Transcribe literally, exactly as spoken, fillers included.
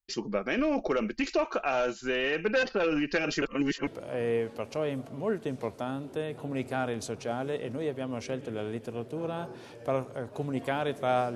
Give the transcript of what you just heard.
פייסבוק בעמנו, כולם בטיק טוק, אז בדרך כלל יותר אנשים... Perciò è molto importante comunicare il sociale e noi abbiamo scelto la letteratura per comunicare tra